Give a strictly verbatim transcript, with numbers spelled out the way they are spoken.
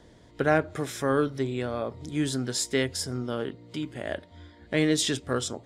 but I prefer the uh, using the sticks and the D-pad. I mean, it's just personal